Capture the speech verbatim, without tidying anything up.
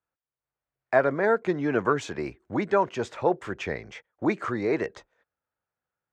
At American University, we don't just hope for change, we create it.